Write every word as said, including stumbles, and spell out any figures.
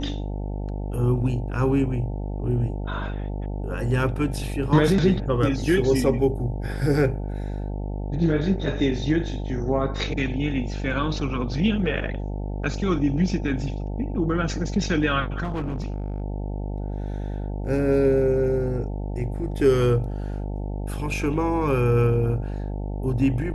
Euh, oui, ah oui, oui, oui, oui. Ah, Il y a un peu de différence, J'imagine mais que quand tes même, se yeux, ressent tu, beaucoup. j'imagine qu'à tes yeux, tu, tu vois très bien les différences aujourd'hui, hein, mais est-ce qu'au début c'était difficile ou même est-ce, est-ce que ça l'est encore aujourd'hui? Euh, écoute, euh, franchement, euh, au début,